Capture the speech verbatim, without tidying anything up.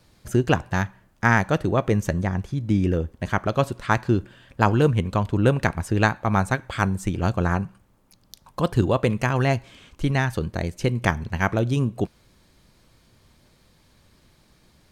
ซื้อกลับนะอ่าก็ถือว่าเป็นสัญญาณที่ดีเลยนะครับแล้วก็สุดท้ายคือเราเริ่มเห็นกองทุนเริ่มกลับมาซื้อละประมาณสัก หนึ่งพันสี่ร้อย กว่าล้านก็ถือว่าเป็นก้าวแรกที่น่าสนใจเช่นกันนะครับแล้วยิ่งกลุ่ม